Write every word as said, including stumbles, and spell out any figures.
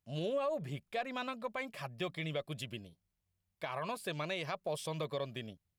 ମୁଁ ଆଉ ଭିକାରିମାନଙ୍କ ପାଇଁ ଖାଦ୍ୟ କିଣିବାକୁ ଯିବିନି, କାରଣ ସେମାନେ ଏହା ପସନ୍ଦ କରନ୍ତିନି।